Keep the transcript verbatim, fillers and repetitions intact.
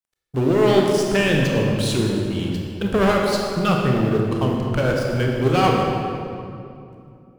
The world stands on absurd need, and perhaps nothing would have come to pass in it without it.